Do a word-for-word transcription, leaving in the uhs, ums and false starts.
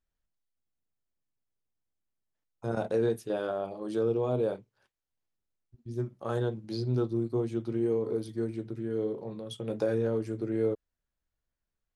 Ha, evet ya, hocaları var ya. Bizim aynen, bizim de Duygu Hoca duruyor, Özge Hoca duruyor, ondan sonra Derya Hoca duruyor.